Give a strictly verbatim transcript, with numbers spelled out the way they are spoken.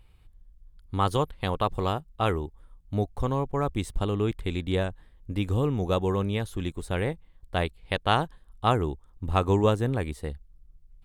মাজত সেওঁতা ফলা আৰু মুখখনৰ পৰা পিছফাললৈ ঠেলি দিয়া দীঘল মুগা বৰণীয়া চুলিকোছাৰে তাইক শেঁতা আৰু ভাগৰুৱা যেন লাগিছে।